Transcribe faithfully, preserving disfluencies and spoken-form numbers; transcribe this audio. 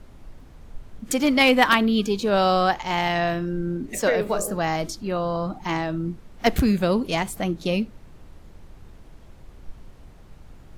Didn't know that I needed your um, sort of, what's the word? Your um, approval. Yes, thank you.